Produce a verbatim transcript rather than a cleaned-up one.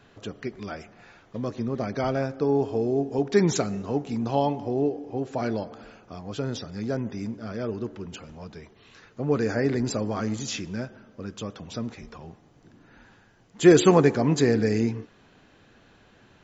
着激勵。咁啊，見到大家咧都好好精神、好健康、好好快樂啊！我相信神嘅恩典啊，一路都伴隨我哋。咁我哋喺領受話語之前呢，我哋再同心祈禱。主耶穌，我哋感謝你。